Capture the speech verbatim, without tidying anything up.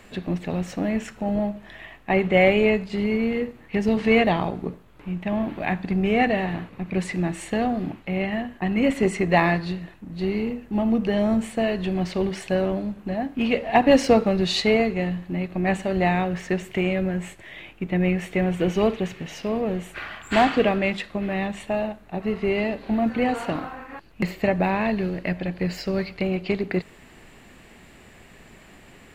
de constelações com a ideia de resolver algo. Então, a primeira aproximação é a necessidade de uma mudança, de uma solução, né? E a pessoa, quando chega, né, e começa a olhar os seus temas e também os temas das outras pessoas, naturalmente começa a viver uma ampliação. Esse trabalho é para a pessoa que tem aquele perfil